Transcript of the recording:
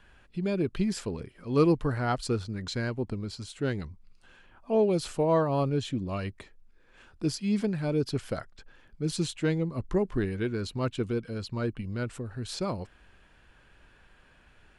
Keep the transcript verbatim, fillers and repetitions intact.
He meant it peacefully, a little perhaps as an example to Missus Stringham. "Oh, as far on as you like." This even had its effect. Missus Stringham appropriated as much of it as might be meant for herself,